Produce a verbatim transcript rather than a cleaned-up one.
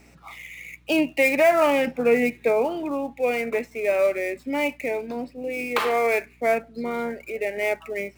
Integraron el proyecto un grupo de investigadores: Michael Mosley, Robert Fradman, Irenea Prince